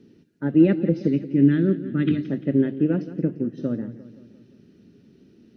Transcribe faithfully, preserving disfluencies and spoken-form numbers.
Había preseleccionado varias alternativas propulsoras.